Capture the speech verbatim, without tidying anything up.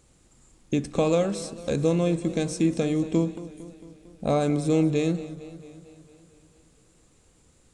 It colors. I don't know if you can see it on YouTube. I'm zoomed in.